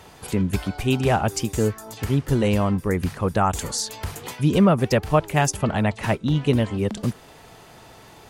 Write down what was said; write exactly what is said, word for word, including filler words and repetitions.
auf dem Wikipedia-Artikel Ripleon brevicodatus. Wie immer wird der Podcast von einer K I generiert und